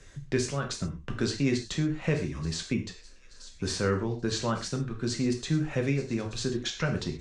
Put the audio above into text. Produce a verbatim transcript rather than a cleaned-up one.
dislikes them because he is too heavy on his feet. The cerebral dislikes them because he is too heavy at the opposite extremity.